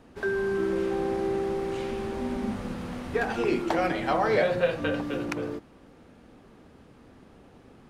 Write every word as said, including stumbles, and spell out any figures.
Yeah, hey, Johnny, how are you?